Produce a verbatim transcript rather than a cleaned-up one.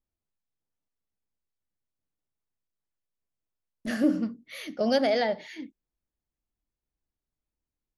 Cũng có thể là